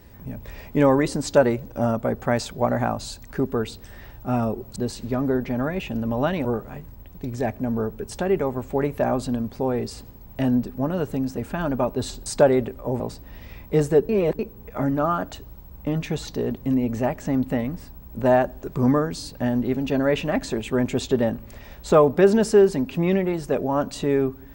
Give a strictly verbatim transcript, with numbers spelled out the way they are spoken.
Yeah. You know, a recent study uh, by Price Waterhouse Coopers, uh, this younger generation, the millennial, or I, the exact number, but studied over forty thousand employees. And one of the things they found about this studied ovals is that they are not interested in the exact same things that the boomers and even Generation Xers were interested in. So businesses and communities that want to